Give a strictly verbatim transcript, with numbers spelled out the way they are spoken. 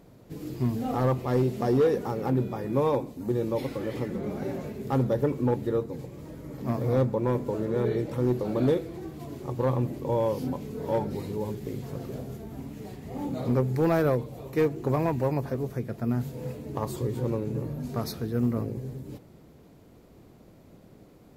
Ara pai pai ang ani pai no bini no ko tole khang ani pai kan no kiro tong nga bono tole nga ni thangi tong mane apra am o o buni wam pe anda bunai ro ke kobang ma bor ma phai bu phai katana পাঁচ ছয় জন পাঁচ ছয় জন ro